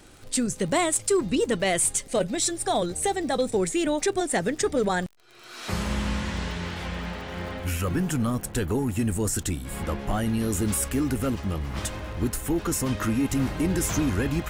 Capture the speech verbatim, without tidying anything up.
Choose the best to be the best. For admissions, call seven four four zero, seven seven seven one one. Rabindranath Tagore University, the pioneers in skill development, with focus on creating industry-ready